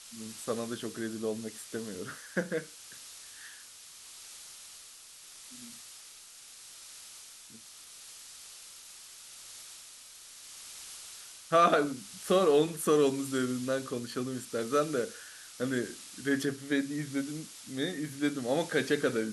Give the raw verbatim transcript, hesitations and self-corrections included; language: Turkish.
Sana da çok rezil olmak istemiyorum. Hı hı. Ha, sor onu sor onun üzerinden konuşalım istersen de. Hani Recep İvedik'i izledin mi? İzledim ama kaça kadar